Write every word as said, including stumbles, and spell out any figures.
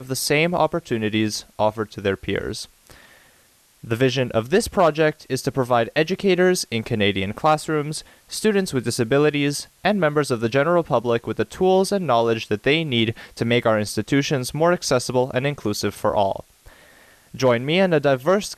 the same opportunities offered to their peers. The vision of this project is to provide educators in Canadian classrooms, students with disabilities, and members of the general public with the tools and knowledge that they need to make our institutions more accessible and inclusive for all. Join me and a diverse